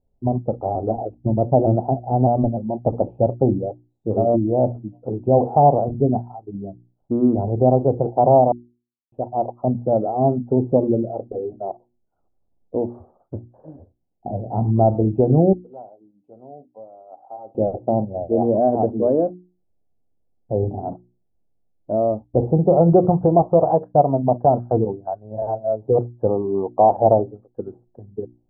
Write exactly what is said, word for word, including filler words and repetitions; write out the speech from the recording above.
منطقة، لا مثلا أنا من المنطقة الشرقية السعودية، الجو حار عندنا حاليا. مم. يعني درجة الحرارة شهر خمسة الآن توصل للأربعينات. أوف. أما بالجنوب لا، الجنوب حاجة ثانية يعني أهدى شوية. أي نعم. آه. بس أنتم عندكم في مصر أكثر من مكان حلو، يعني أنا زرت القاهرة، زرت الإسكندرية،